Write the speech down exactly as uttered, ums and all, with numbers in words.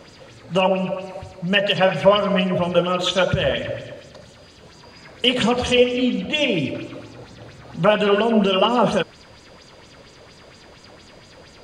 dan met de hervorming van de maatschappij. Ik had geen idee waar de landen lagen.